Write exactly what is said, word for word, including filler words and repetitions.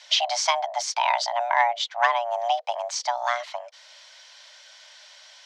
She descended the stairs and emerged, running and leaping and still laughing.